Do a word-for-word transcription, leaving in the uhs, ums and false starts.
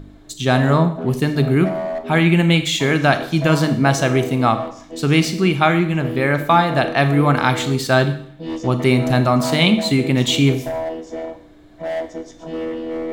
general within the group, how are you going to make sure that he doesn't mess everything up? So basically, how are you going to verify that everyone actually said what they intend on saying so you can achieve